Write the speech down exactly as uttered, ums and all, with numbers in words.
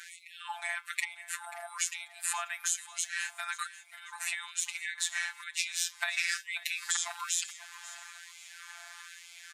Young advocated for more stable funding source than the crude motor fuels tax, which is a shrinking source.